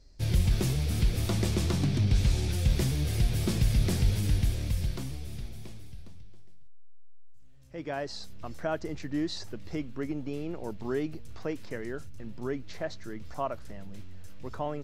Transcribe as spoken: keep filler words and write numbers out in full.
Hey guys, I'm proud to introduce the Pig Brigandine or Brig plate carrier and Brig chest rig product family we're calling